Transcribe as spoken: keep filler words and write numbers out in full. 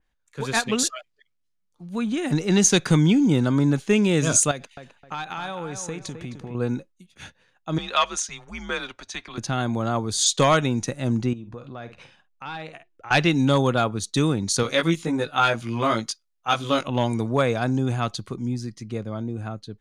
because well, it's an well, exciting thing. Well, yeah, and, and it's a communion. I mean, the thing is, yeah. it's like, like I, I always say to people, and I mean, obviously, we met at a particular time when I was starting to M D, but like I I didn't know what I was doing. So everything that I've learned, I've learned along the way. I knew how to put music together. I knew how to